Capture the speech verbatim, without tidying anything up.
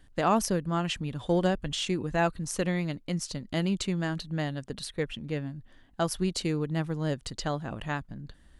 They also admonished me to hold up and shoot without considering an instant any two mounted men of the description given, else we two would never live to tell how it happened.